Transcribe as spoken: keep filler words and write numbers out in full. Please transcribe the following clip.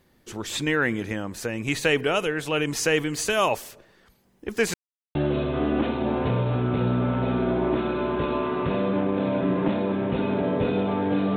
were sneering at him, saying, "He saved others, let him save himself. If this is